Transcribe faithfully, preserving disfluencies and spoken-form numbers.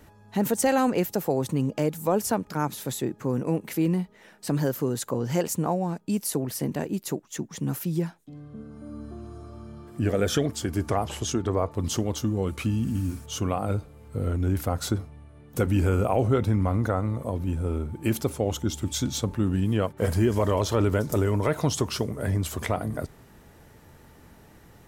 Han fortæller om efterforskningen af et voldsomt drabsforsøg på en ung kvinde, som havde fået skåret halsen over i et solcenter i to tusind og fire. I relation til det drabsforsøg, der var på den toogtyve-årige pige i solariet øh, nede i Faxe, da vi havde afhørt hende mange gange, og vi havde efterforsket et stykke tid, så blev vi enige om, at her var det også relevant at lave en rekonstruktion af hendes forklaring.